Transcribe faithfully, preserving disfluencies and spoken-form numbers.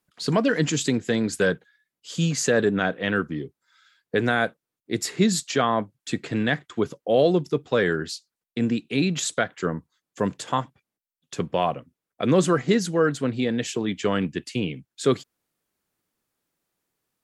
some other interesting things that he said in that interview, and that it's his job to connect with all of the players in the age spectrum from top to bottom. And those were his words when he initially joined the team. So he